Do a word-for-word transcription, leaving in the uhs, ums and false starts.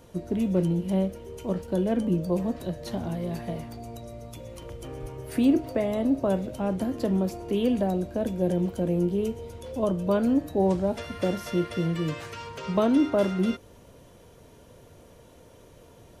बकरी बनी है और कलर भी बहुत अच्छा आया है। फिर पैन पर आधा चम्मच तेल डालकर गरम करेंगे और बन को रख कर सेकेंगे। बन पर भी